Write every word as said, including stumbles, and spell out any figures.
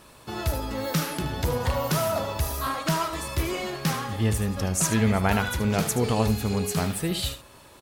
Wir sind das Wildunger Weihnachtswunder zweitausendfünfundzwanzig